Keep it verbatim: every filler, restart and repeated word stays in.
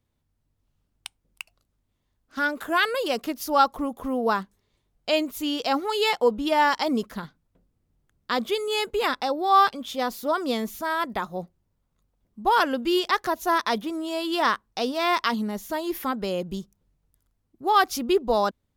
Hankra no yɛ ketewa kurukuruwa, enti ɛho yɛ obiara anika. Adwinneɛ bi a ɛwɔ ntweasoɔ mmiɛnsa da hɔ. Bɔɔlo bi akata adwinneɛ yi a ɛyɛ ahenesa yi fa baabi. Wɔɔkye bi bɔ